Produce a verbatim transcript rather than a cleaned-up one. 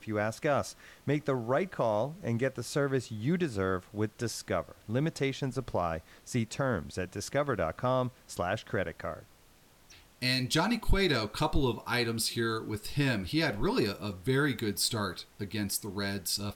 if you ask us. Make the right call and get the service you deserve with Discover. Limitations apply. See terms at discover.com slash credit card. And Johnny Cueto, a couple of items here with him. He had really a, a very good start against the Reds. Uh,